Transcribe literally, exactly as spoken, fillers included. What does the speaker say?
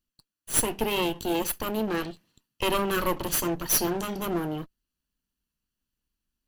Se cree que este animal era una representación del demonio.